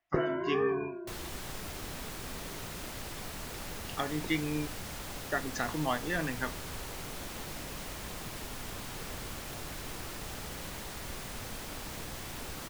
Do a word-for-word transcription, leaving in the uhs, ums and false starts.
เอาจริงๆเอาจริงๆจากปรึกษาคุณหมออีกเรื่องหนึ่งครับ